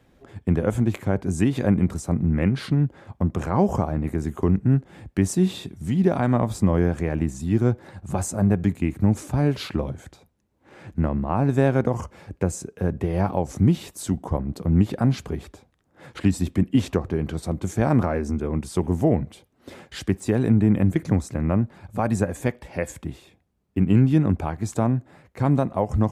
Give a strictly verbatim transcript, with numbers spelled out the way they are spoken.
In der Öffentlichkeit sehe ich einen interessanten Menschen und brauche einige Sekunden, bis ich wieder einmal aufs Neue realisiere, was an der Begegnung falsch läuft. Normal wäre doch, dass äh, der auf mich zukommt und mich anspricht. Schließlich bin ich doch der interessante Fernreisende und es so gewohnt. Speziell in den Entwicklungsländern war dieser Effekt heftig. In Indien und Pakistan kam dann auch noch